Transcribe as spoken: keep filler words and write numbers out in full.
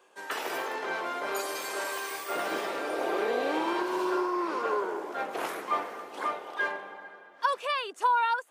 Okay, Tauros,